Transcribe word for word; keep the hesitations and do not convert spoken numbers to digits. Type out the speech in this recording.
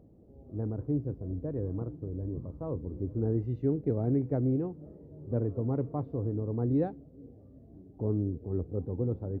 la emergencia sanitaria de marzo del año pasado, porque es una decisión que va en el camino de retomar pasos de normalidad con, con los protocolos adecuados.